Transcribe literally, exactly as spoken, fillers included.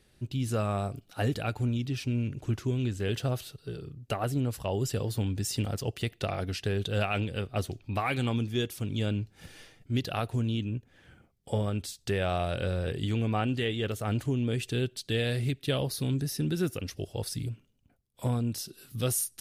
dieser altarkonidischen Kultur und Gesellschaft, äh, da sie eine Frau ist, ja auch so ein bisschen als Objekt dargestellt, äh, also wahrgenommen wird von ihren Mitarkoniden. Und der äh, junge Mann, der ihr das antun möchte, der hebt ja auch so ein bisschen Besitzanspruch auf sie. Und was